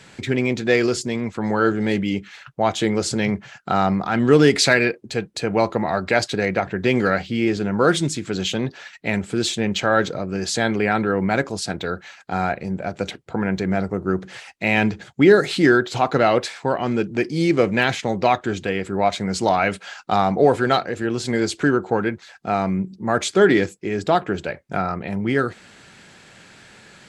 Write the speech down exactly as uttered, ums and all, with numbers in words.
Tuning in today, listening from wherever you may be watching, listening. Um, I'm really excited to, to welcome our guest today, Doctor Dhingra. He is an emergency physician and physician in charge of the San Leandro Medical Center uh, in, at the Permanente Medical Group. And we are here to talk about, we're on the, the eve of National Doctors Day, if you're watching this live, um, or if you're not, if you're listening to this pre-recorded, um, March thirtieth is Doctors Day. Um, and we are